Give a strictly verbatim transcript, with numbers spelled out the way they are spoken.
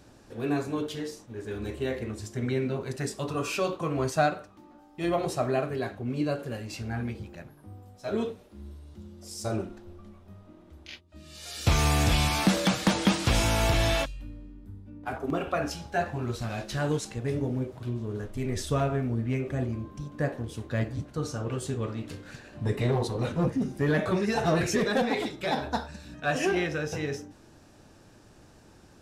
Buenas noches, desde donde quiera que nos estén viendo. Este es otro Shot con Moesart y hoy vamos a hablar de la comida tradicional mexicana. ¡Salud! ¡Salud! A comer pancita con los agachados, que vengo muy crudo. La tiene suave, muy bien calientita, con su callito sabroso y gordito. ¿De qué vamos a hablar? De la comida tradicional mexicana. Así es, así es.